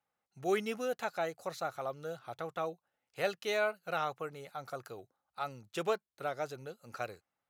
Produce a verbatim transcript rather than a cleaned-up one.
बयनिबो थाखाय खर्सा खालामनो हाथावथाव हेल्थकेयार राहाफोरनि आंखालखौ आं जोबोद रागा जोंनो ओंखारो!